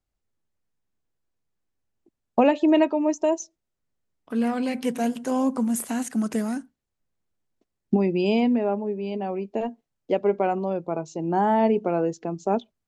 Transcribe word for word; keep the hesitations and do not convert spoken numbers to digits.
Hola Jimena, ¿cómo estás? Hola, hola, ¿qué tal todo? ¿Cómo estás? ¿Cómo te va? Muy bien, me va muy bien ahorita, ya preparándome para cenar y para descansar.